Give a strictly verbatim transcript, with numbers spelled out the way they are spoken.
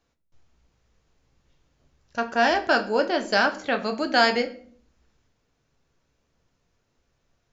какая погода завтра в абу даби